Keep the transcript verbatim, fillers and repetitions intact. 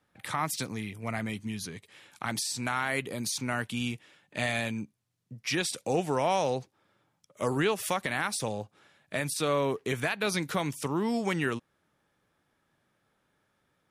constantly when I make music. I'm snide and snarky and just overall a real fucking asshole. And so if that doesn't come through when you're